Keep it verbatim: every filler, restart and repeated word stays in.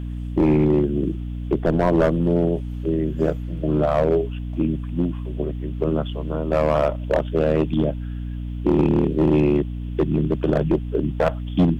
Eh, estamos hablando eh, de acumulados que incluso, por ejemplo, en la zona de la base aérea eh, de Teniente Pelayo Tapquín,